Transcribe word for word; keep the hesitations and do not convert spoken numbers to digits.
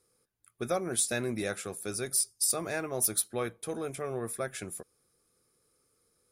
Without understanding the actual physics, some animals exploit total internal reflection for